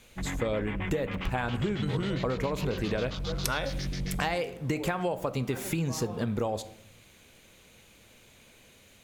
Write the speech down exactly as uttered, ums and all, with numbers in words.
för deadpan-humor. Mm. Har du hört talas om det tidigare? Nej. Nej, det kan vara för att det inte finns en bra